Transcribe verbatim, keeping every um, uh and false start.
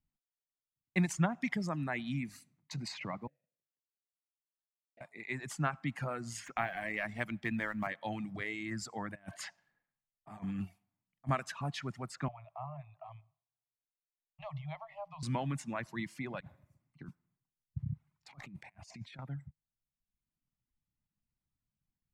And it's not because I'm naive to the struggle. It's not because I, I haven't been there in my own ways or that um, I'm out of touch with what's going on. Um, no, do you ever have those moments in life where you feel like you're talking past each other?